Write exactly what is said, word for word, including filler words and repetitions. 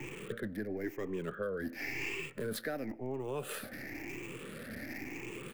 I could get away from you in a hurry. And it's got an on-off